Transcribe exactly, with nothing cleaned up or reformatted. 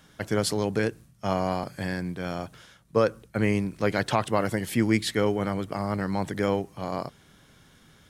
affected us a little bit. Uh, and uh, but I mean, like I talked about, I think a few weeks ago when I was on, or a month ago, uh,